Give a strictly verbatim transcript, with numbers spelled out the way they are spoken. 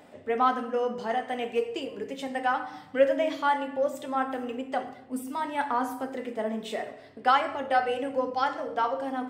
ప్రమాదంలో భరత్ అనే వ్యక్తి మృతి చెందగా మృతదేహాన్ని పోస్ట్ మార్టం నిమిత్తం ఉస్మానియా ఆసుపత్రికి తరలించారు. గాయపడ్డ వేణుగోపాల్ ను దవాఖానాకు